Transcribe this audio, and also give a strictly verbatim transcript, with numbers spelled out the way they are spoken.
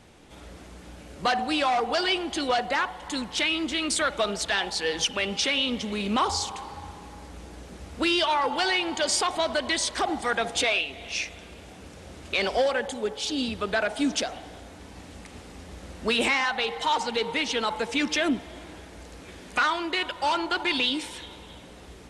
But we are willing to adapt to changing circumstances when change we must. We are willing to suffer the discomfort of change in order to achieve a better future. We have a positive vision of the future founded on the belief